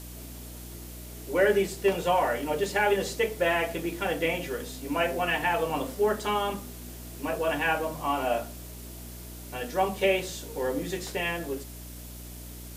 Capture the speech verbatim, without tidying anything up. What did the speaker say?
where these things are. You know, just having a stick bag can be kind of dangerous. You might want to have them on a floor tom. You might want to have them on a, on a drum case or a music stand with